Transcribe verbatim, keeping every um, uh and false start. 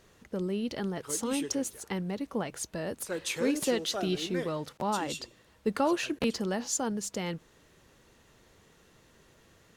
the lead and let scientists and medical experts research the issue worldwide. The goal should be to let us understand